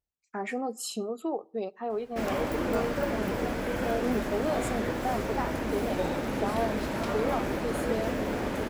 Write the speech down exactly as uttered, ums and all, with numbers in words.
产生的情愫，对，它有一点点这个呃女同的性质，但不大，一点点。然后围绕着这些